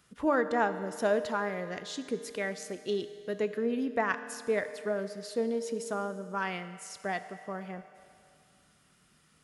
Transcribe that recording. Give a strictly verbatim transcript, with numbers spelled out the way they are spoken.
The poor dove was so tired that she could scarcely eat, but the greedy bat's spirits rose as soon as he saw the viands spread before him.